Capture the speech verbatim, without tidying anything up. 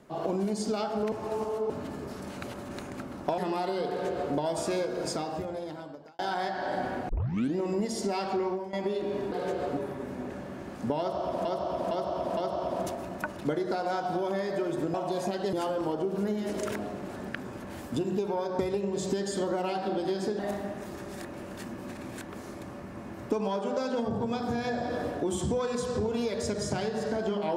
उन्नीस लाख लोग, और हमारे बहुत से साथियों ने यहाँ बताया है उन्नीस लाख लोगों में भी बहुत बहुत बहुत बहुत बड़ी तादाद वो है जो इस दुनिया जैसा कि यहाँ में मौजूद नहीं है, जिनके बहुत स्पेलिंग मिस्टेक्स वगैरह की वजह से। तो मौजूदा जो हुकूमत है उसको इस पूरी एक्सरसाइज का जो